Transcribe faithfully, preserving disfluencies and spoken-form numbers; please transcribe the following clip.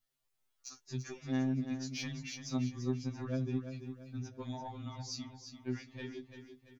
The two men exchanged some words in Arabic, and the Banu Nasir irritated.